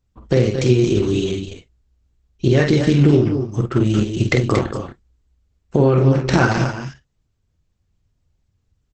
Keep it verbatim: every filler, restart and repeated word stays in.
pe tye i wiye. Yadi ki lum otwi i te got. Pol matar